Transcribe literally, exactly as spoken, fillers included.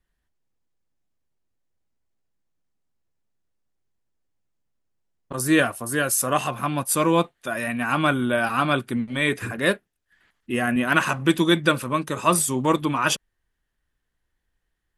فظيع فظيع الصراحة. محمد ثروت يعني عمل عمل كمية حاجات. يعني أنا حبيته جدا في بنك الحظ، وبرضه معاه